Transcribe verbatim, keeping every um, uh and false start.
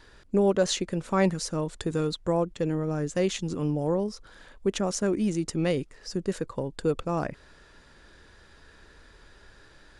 nor does she confine herself to those broad generalizations on morals which are so easy to make, so difficult to apply.